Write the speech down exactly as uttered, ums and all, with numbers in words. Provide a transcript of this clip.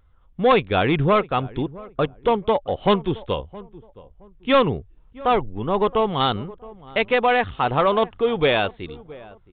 মই গাড়ী ধোৱাৰ কামটোত অত্যন্ত অসন্তুষ্ট কিয়নো তাৰ গুণগত মান একেবাৰে সাধাৰণতকৈও বেয়া আছিল।